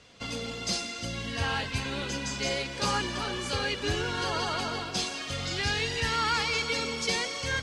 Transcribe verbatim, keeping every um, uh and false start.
Là đường để con con rồi bước, lời Ngài đừng chân